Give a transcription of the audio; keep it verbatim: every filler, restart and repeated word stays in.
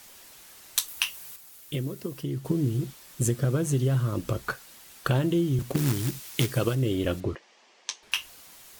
Emotoka ikumi zikaba ziri aha mpaka kandi ey'ikumi ekaba neiragura.